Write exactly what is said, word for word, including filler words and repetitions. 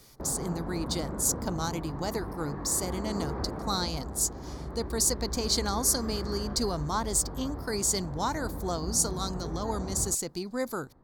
in the regions, Commodity Weather Group said in a note to clients. The precipitation also may lead to a modest increase in water flows along the lower Mississippi River.